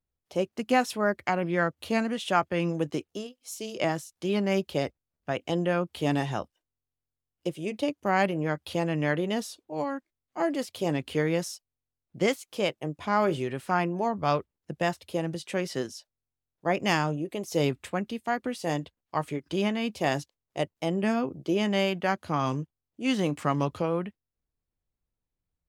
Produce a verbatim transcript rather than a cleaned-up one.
Take the guesswork out of your cannabis shopping with the E C S D N A Kit by Endo Canna Health. If you take pride in your canna nerdiness or are just canna curious, this kit empowers you to find more about the best cannabis choices. Right now, you can save twenty-five percent off your D N A test at endo d n a dot com using promo code